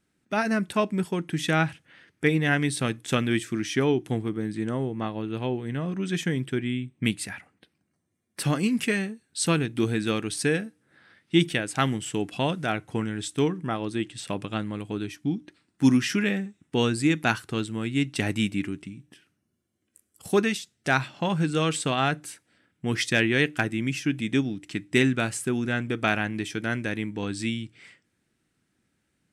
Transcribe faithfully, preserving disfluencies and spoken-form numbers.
بعدم تاب میخورد تو شهر بین همین ساندویچ فروشی‌ها و پمپ بنزینا و مغازه‌ها و اینا روزشو اینطوری میگذروند. تا اینکه سال دو هزار و سه یکی از همون صبح‌ها در کورنر استور، مغازه‌ای که سابقاً مال خودش بود، بروشور بازی بخت آزمایی جدیدی رو دید. خودش ده ها هزار ساعت مشتریای قدیمیش رو دیده بود که دل بسته بودن به برنده شدن در این بازی